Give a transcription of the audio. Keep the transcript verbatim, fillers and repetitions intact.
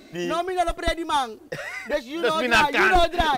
Di... No, me not afraid, man. That's you know that. You know that.